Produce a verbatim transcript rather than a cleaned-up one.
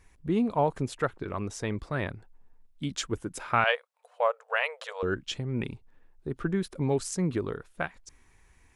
being all constructed on the same plan, each with its high quadrangular chimney, they produced a most singular effect.